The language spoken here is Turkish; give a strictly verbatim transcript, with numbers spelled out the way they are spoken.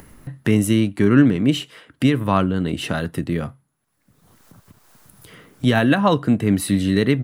benzeri görülmemiş bir varlığına işaret ediyor. Yerli halkın temsilcileri